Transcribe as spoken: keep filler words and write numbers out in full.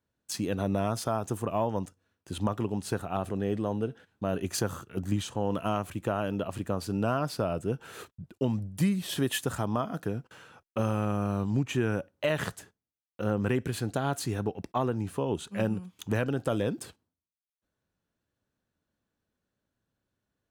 en haar nazaten vooral, want het is makkelijk om te zeggen Afro-Nederlander, maar ik zeg het liefst gewoon Afrika en de Afrikaanse nazaten. Om die switch te gaan maken, uh, moet je echt um, representatie hebben op alle niveaus. Mm-hmm. En we hebben een talent.